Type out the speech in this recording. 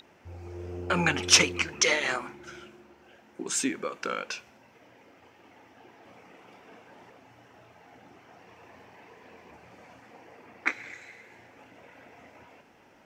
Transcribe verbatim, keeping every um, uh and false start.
I'm gonna take you down. We'll see about that.